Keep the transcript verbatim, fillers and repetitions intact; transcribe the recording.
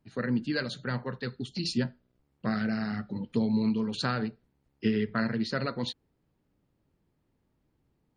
y fue remitida a la Suprema Corte de Justicia para, como todo mundo lo sabe, eh, para revisar la constitución